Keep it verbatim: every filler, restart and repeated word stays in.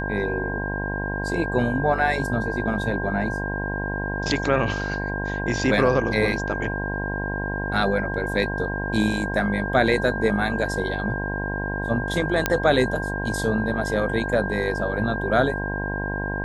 Eh, sí, con un Bonais, no sé si conoces el Bonais. Sí, claro. Y sí, he Bueno, probado los eh, bonis también. ah, bueno, perfecto. Y también paletas de manga se llama. Son simplemente paletas y son demasiado ricas de sabores naturales.